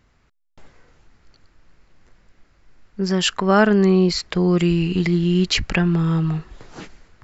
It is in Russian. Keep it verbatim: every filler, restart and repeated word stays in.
зашкварные истории ильич про маму